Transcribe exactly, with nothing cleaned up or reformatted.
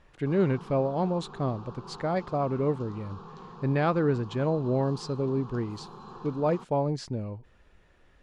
Afternoon it fell almost calm, but the sky clouded over again, and now there is a gentle, warm, southerly breeze, with light falling snow.